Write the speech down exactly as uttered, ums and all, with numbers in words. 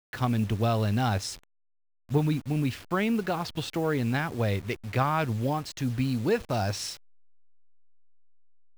come and dwell in us. When we when we frame the gospel story in that way, that God wants to be with us,